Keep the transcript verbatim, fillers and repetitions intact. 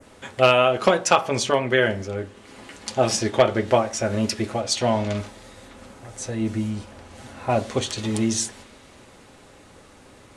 Uh, quite tough and strong bearings. Uh, obviously quite a big bike, so they need to be quite strong, and I'd say you'd be hard pushed to do these